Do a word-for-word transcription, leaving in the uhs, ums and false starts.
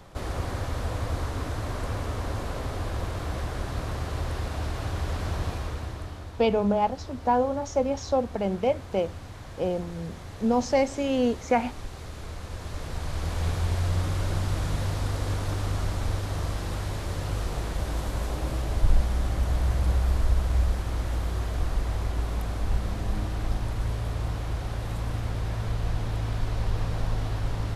Pero me ha resultado una serie sorprendente. Em, no sé si, si has...